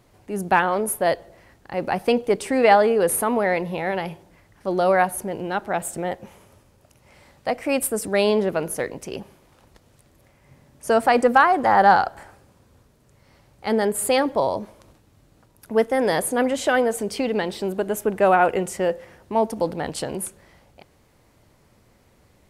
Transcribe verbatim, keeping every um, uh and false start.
these bounds that I, I think the true value is somewhere in here, and I have a lower estimate and an upper estimate. That creates this range of uncertainty. So if I divide that up and then sample within this, and I'm just showing this in two dimensions, but this would go out into multiple dimensions.